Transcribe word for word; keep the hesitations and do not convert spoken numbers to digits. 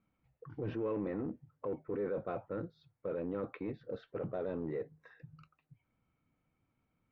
Usualment, el puré de papes per a nyoquis es prepara amb llet.